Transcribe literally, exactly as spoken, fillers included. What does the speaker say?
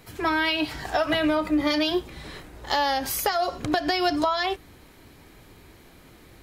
my oatmeal milk and honey uh, soap, but they would like